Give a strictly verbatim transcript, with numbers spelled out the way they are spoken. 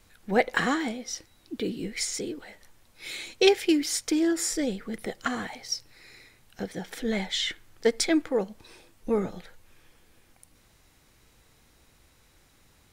What eyes do you see with? If you still see with the eyes of the flesh, the temporal world,